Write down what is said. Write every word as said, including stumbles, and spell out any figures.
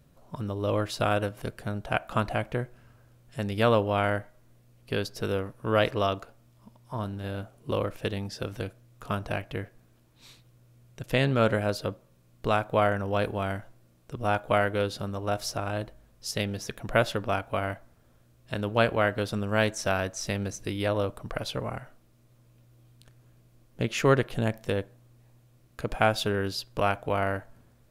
on the lower side of the contact contactor, and the yellow wire goes to the right lug on the lower fittings of the contactor. The fan motor has a black wire and a white wire. The black wire goes on the left side, same as the compressor black wire, and the white wire goes on the right side, same as the yellow compressor wire. Make sure to connect the capacitor's black wire